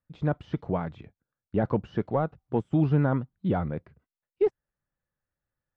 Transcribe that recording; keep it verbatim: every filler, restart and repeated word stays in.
na przykładzie. Jako przykład posłuży nam Janek.